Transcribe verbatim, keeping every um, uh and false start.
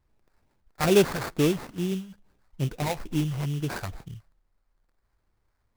Alles ist durch ihn und auf ihn hin geschaffen.